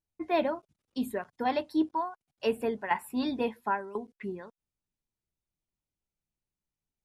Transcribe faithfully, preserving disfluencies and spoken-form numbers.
Delantero y su actual equipo es el Brasil de Farroupilha.